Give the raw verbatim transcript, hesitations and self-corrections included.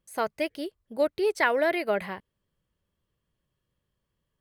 ସତେକି ଗୋଟିଏ ଚାଉଳରେ ଗଢ଼ା ।